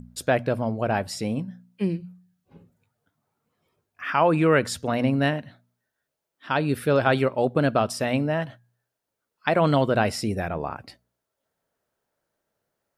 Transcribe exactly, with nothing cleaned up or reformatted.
perspective on what I've seen, mm. how you're explaining that, how you feel, how you're open about saying that, I don't know that I see that a lot.